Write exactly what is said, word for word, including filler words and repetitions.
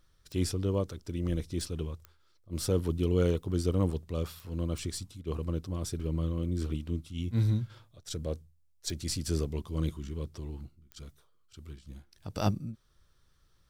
chtějí sledovat a který mě nechtějí sledovat. Tam se odděluje jakoby zrno od plev, ono na všech sítích dohromady to má asi dva miliony zhlídnutí mm-hmm. a třeba tři tisíce zablokovaných uživatelů, bych řekl, přibližně. A, a